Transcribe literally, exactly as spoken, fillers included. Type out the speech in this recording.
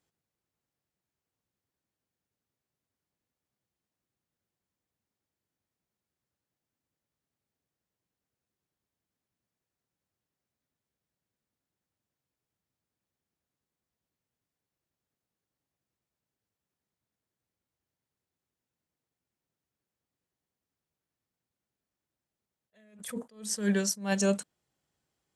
Evet, çok doğru söylüyorsun bence de.